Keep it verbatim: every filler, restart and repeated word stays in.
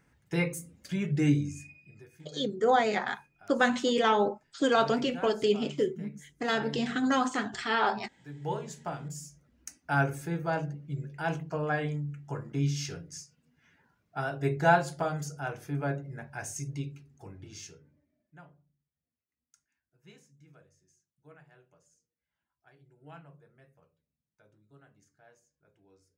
takes three days อิ่มด้วยอ่ะคือบางทีเราคือเราต้องกินโปรตีนให้ถึงเวลาไปกินข้างนอกสั่งข้าวเนี่ย The boy sperms are favored in alkaline conditions. Uh, the girl sperms are favored in acidic condition. Now, these differences gonna help us uh, in one of the method that we're gonna discuss that was